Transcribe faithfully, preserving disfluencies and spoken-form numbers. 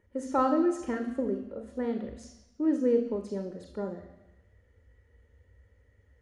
His father was Count Philippe of Flanders, who was Leopold's youngest brother.